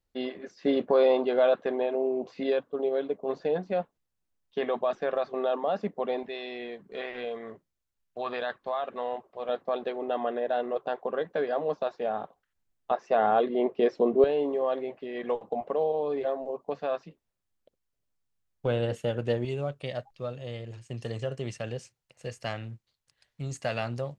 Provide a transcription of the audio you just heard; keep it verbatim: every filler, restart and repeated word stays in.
y sí pueden llegar a tener un cierto nivel de conciencia que los va a hacer razonar más y por ende eh, poder actuar, ¿no? Poder actuar de una manera no tan correcta, digamos, hacia, hacia alguien que es un dueño, alguien que lo compró, digamos, cosas así. Puede ser debido a que actual, eh, las inteligencias artificiales se están instalando